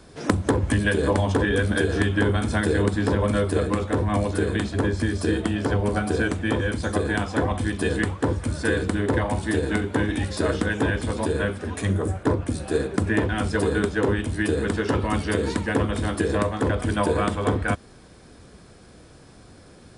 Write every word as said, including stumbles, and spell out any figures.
Une lettre orange T M F J deux vingt-cinq zéro six zéro neuf, Tabos quatre-vingt-onze F I C D C C I zéro vingt-sept D F cinquante et un cinquante-huit dix-huit seize deux quarante-huit deux deux X H N L soixante-neuf King of Pop Step T un zéro deux zéro huit huit Monsieur Chaton Angel, Citoyen National T zéro vingt-quatre Nord vingt soixante-quatre.